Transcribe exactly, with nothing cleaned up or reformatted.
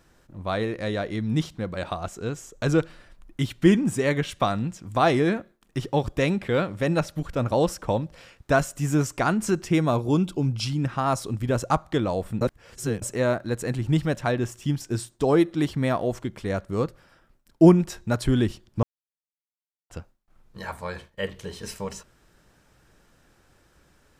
weil er ja eben nicht mehr bei Haas ist. Also ich bin sehr gespannt, weil ich auch denke, wenn das Buch dann rauskommt, dass dieses ganze Thema rund um Gene Haas und wie das abgelaufen ist, dass er letztendlich nicht mehr Teil des Teams ist, deutlich mehr aufgeklärt wird. Und natürlich noch. Jawohl, endlich, es wurde